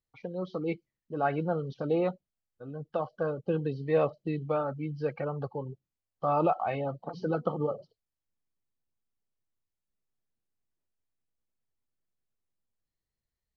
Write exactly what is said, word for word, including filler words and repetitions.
عشان يوصل ايه للعجينه المثاليه اللي انت تعرف ت- تخبز بيها فطير بقى، بيتزا، الكلام ده كله. فلا هي بتحس انها بتاخد وقت.